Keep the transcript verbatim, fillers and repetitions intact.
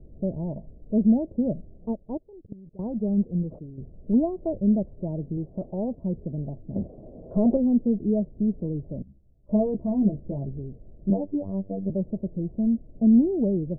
for all. There's more to it. At S and P Dow Jones Indices, we offer index strategies for all types of investments, comprehensive E S G solutions, core retirement strategies, multi-asset diversification, and new ways of